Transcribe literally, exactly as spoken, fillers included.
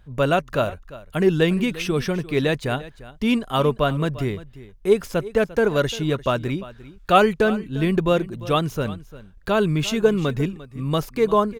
बलात्कार आणि लैंगिक शोषण केल्याच्या तीन आरोपांमध्ये एक सत्त्यात्तर वर्षीय पाद्री कार्लटन लिंडबर्ग जॉन्सन काल मिशिगनमधील मस्केगॉन